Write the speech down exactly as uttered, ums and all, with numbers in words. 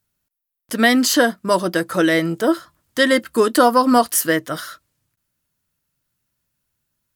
Die Menschen machen den Kalender, der lebt gut, aber macht's Wetter.